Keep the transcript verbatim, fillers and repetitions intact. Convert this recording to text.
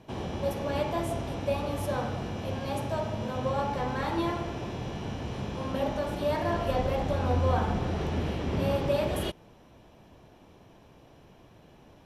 Los poetas quiteños son Ernesto Noboa Camaño, Humberto Fierro y Alberto Noboa. Eh, de ellos